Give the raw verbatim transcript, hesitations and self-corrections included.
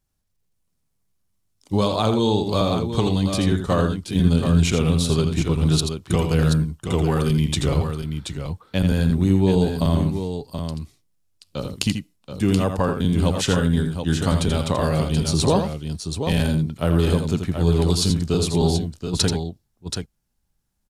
Well, I will uh, put a link to your card in the in the show notes so that people can just go there and go where they need to go. Where they need to go, and then we will um, we will um, uh, keep doing our part in help sharing your your content out to our audience as well. And I really hope that people that are listening to this will will take will take.